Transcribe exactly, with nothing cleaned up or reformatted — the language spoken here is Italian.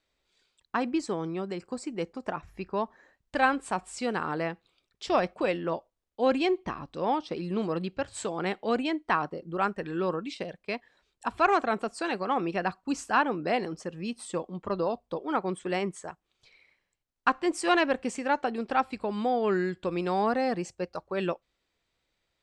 Hai bisogno del cosiddetto traffico transazionale, cioè quello orientato, cioè il numero di persone orientate durante le loro ricerche a fare una transazione economica, ad acquistare un bene, un servizio, un prodotto, una consulenza. Attenzione, perché si tratta di un traffico molto minore rispetto a quello